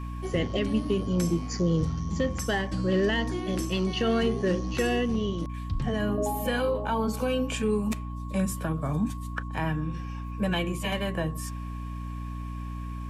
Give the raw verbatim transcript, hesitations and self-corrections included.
and everything in between. Sit back, relax, and enjoy the journey. Hello. So I was going through Instagram, um, then I decided that